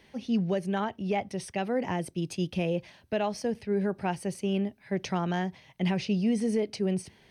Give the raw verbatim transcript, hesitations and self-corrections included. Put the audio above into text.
He was not yet discovered as B T K, but also through her processing her trauma and how she uses it to inspire